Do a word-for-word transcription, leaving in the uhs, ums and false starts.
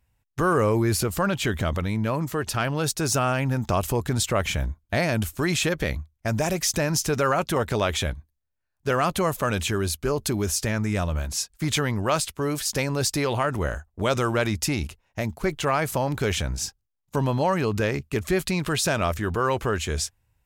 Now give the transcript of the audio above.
Burrow is a furniture company known for timeless design and thoughtful construction, and free shipping, and that extends to their outdoor collection. Their outdoor furniture is built to withstand the elements, featuring rust-proof stainless steel hardware, weather-ready teak, and quick-dry foam cushions. For Memorial Day, get fifteen percent off your Burrow purchase